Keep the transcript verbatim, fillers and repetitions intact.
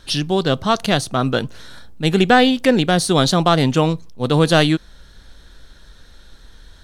直播的 Podcast 版本。每个礼拜一跟礼拜四晚上八点钟，我都会在 YouTube